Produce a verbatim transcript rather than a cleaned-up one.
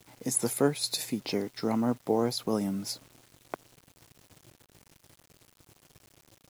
is the first to feature drummer Boris Williams.